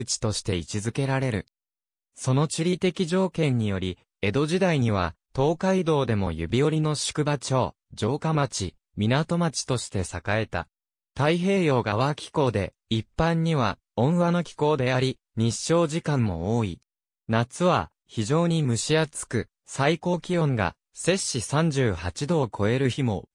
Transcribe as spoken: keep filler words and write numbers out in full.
地として位置づけられる。その地理的条件により、江戸時代には、東海道でも指折りの宿場町、城下町、港町として栄えた。太平洋側気候で、一般には温和の気候であり、日照時間も多い。夏は非常に蒸し暑く、最高気温が摂氏さんじゅうはちどを超える日も